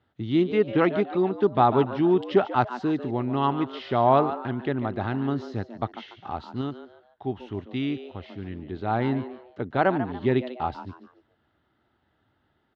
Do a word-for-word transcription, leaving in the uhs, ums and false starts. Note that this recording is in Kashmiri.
یہنٛدِ درٛۄگہِ قۭمتہٕ باوجوٗد چھِ اتھ سۭتۍ ووننہٕ آمٕتۍ شال امہِ کٮ۪ن مداحن منٛز صحت بخش آسنہٕ، خوٗبصوٗرتی، خۄشوُنین ڈیزائن تہٕ گرم ییٚرٕکۍ آسنٕکۍ۔